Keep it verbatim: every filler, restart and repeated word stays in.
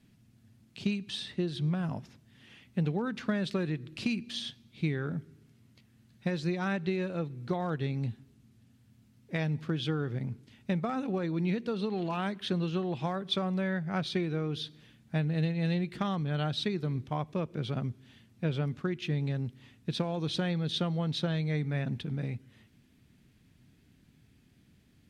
Keeps his mouth. And the word translated keeps here has the idea of guarding and preserving. And by the way, when you hit those little likes and those little hearts on there, I see those, and, and in any comment, I see them pop up as I'm as I'm preaching, and it's all the same as someone saying amen to me.